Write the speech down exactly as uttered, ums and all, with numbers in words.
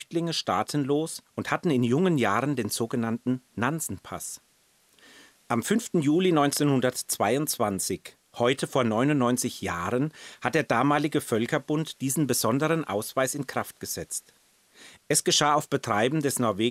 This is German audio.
Flüchtlinge staatenlos und hatten in jungen Jahren den sogenannten Nansen-Pass. Am fünften Juli neunzehnhundertzweiundzwanzig, heute vor neunundneunzig Jahren, hat der damalige Völkerbund diesen besonderen Ausweis in Kraft gesetzt. Es geschah auf Betreiben des norwegischen